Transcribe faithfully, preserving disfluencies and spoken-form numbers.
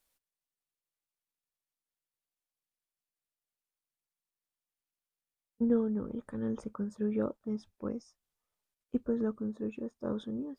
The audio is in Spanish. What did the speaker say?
No, no, el canal se construyó después y pues lo construyó Estados Unidos